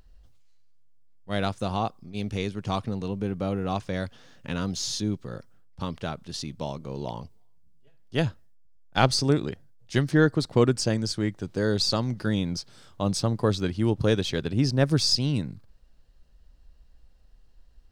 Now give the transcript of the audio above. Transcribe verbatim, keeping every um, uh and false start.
Right off the hop, me and Paige were talking a little bit about it off air, and I'm super pumped up to see Ball go long. Yeah, absolutely. Jim Furyk was quoted saying this week that there are some greens on some courses that he will play this year that he's never seen.